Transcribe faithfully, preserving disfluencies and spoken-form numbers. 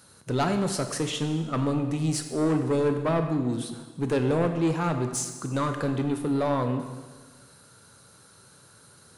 The line of succession among these old world Babus with their lordly habits could not continue for long.